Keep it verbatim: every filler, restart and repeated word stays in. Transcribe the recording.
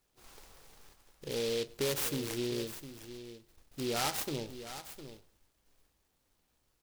é, P S G e Arsenal.